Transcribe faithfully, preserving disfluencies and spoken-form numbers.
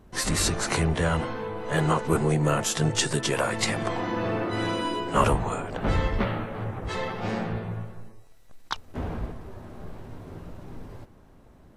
sixty-six came down, and not when we marched into the Jedi Temple. Not a word.